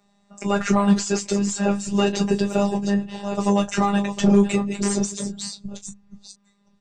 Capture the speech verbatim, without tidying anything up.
Electronic systems have led to the development of electronic token systems.